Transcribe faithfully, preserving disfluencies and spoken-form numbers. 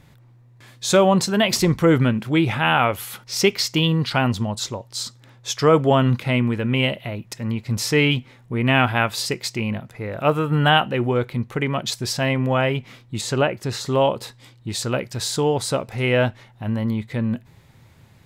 So on to the next improvement. We have sixteen transmod slots. Strobe one came with a mere eight, and you can see we now have sixteen up here. Other than that, they work in pretty much the same way. You select a slot, you select a source up here, and then you can